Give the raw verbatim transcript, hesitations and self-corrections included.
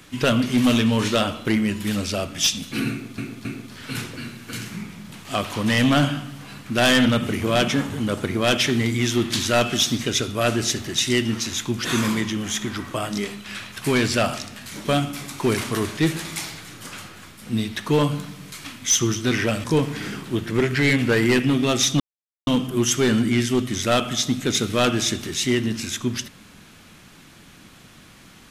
Pitam, ima li možda primjedbi na zapisnik? Ako nema, dajem na prihvaćanje, na prihvaćanje izvod zapisnika sa dvadesete sjednice Skupštine Međimurske županije. Tko je za? Pa, tko je protiv? Nitko. Suzdržan? Utvrđujem da je jednoglasno usvojen izvod iz zapisnika sa dvadesete sjednice Skupštine